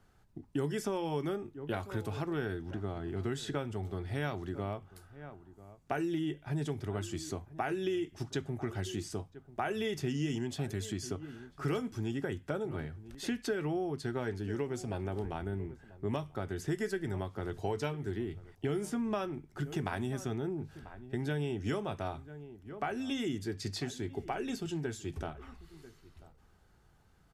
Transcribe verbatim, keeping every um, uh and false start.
여기서는 야 그래도 하루에 우리가 여덟 시간 정도는 해야 우리가 빨리 한예종 들어갈 수 있어. 빨리 국제 콩쿠르 갈 수 있어. 빨리 제이의 이민찬이 될 수 있어. 그런 분위기가 있다는 거예요. 실제로 제가 이제 유럽에서 만나본 많은 음악가들, 세계적인 음악가들, 거장들이 연습만 그렇게 많이 해서는 굉장히 위험하다. 빨리 이제 지칠 수 있고 빨리 소진될 수 있다.